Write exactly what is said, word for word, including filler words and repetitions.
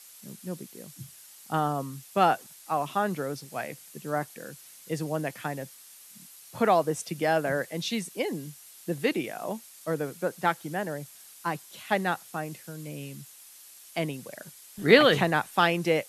no, no big deal. Um, but Alejandro's wife, the director, is the one that kind of put all this together, and she's in the video or the, the documentary. I cannot find her name anywhere. Really? I cannot find it